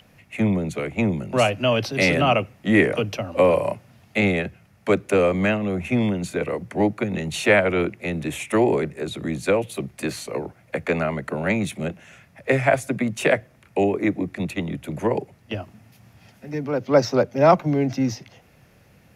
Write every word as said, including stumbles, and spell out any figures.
humans are humans. Right, no, it's, it's and, not a yeah, good term. Uh, and, but the amount of humans that are broken and shattered and destroyed as a result of this uh, economic arrangement, it has to be checked or it will continue to grow. Yeah. And then, like, like in our communities,